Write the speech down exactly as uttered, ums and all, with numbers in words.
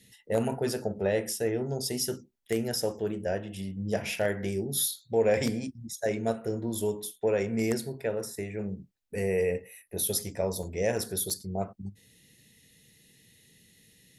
É uma coisa complexa. Eu não sei se eu tenho essa autoridade de me achar Deus por aí e sair matando os outros por aí, mesmo que elas sejam é, pessoas que causam guerras, pessoas que matam.